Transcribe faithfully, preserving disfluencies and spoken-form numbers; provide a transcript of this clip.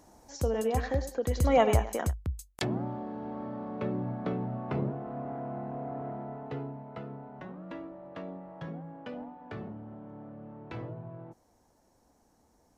sobre viajes, turismo y aviación.